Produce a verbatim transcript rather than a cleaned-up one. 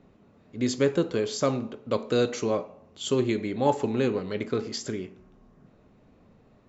it is better to have some doctor throughout so he'll be more familiar with my medical history